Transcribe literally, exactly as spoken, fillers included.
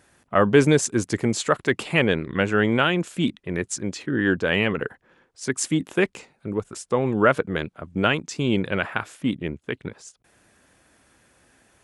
Our business is to construct a cannon measuring nine feet in its interior diameter, six feet thick, and with a stone revetment of nineteen and a half feet in thickness.